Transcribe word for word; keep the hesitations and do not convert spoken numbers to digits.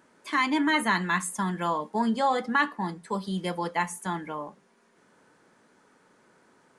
طعنه مزن مستان را، بنیاد مکن تو حیله و دستان را.